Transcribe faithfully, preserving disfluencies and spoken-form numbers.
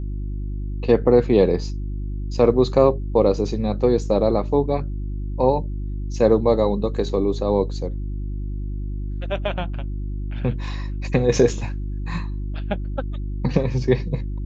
¿Qué prefieres? ¿Ser buscado por asesinato y estar a la fuga? ¿O ser un vagabundo que solo usa boxer? Es esta. Sí.